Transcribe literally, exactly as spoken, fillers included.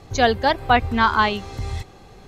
चलकर पटना आई।